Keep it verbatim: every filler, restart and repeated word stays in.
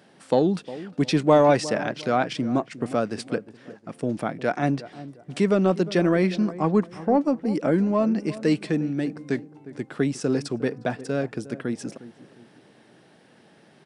fold, which is where I sit actually. I actually much prefer this flip uh, form factor, and give another generation, I would probably own one if they can make the, the crease a little bit better, because the crease is